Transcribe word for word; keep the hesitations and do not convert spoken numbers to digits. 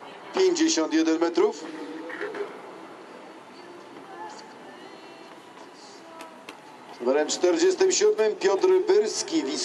pięćdziesiąt jeden metrów. Numerem czterdziestym siódmym Piotr Byrski.